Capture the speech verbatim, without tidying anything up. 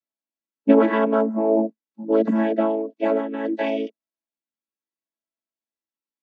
因為啱啱好唔會太凍又涼涼地。